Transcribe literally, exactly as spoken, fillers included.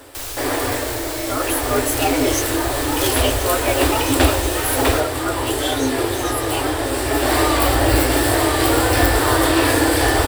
Most sports television is headquartered in the Emerging suburb of Miami, Louisiana.